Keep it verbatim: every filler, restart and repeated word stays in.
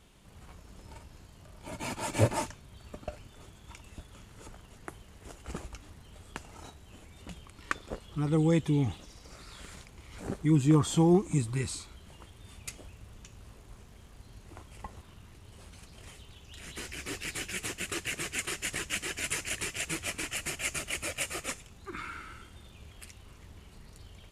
Another way to use your saw is this.